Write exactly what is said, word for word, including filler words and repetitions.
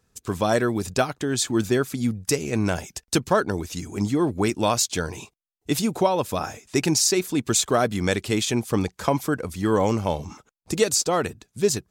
Provider with doctors who are there for you day and night to partner with you in your weight loss journey. If you qualify, they can safely prescribe you medication from the comfort of your own home. To get started, visit